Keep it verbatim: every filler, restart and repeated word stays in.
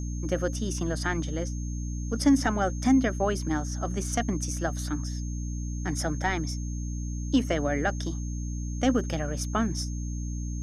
devotees in Los Angeles would send Samuel tender voicemails of the seventies love songs. And sometimes, if they were lucky, they would get a response.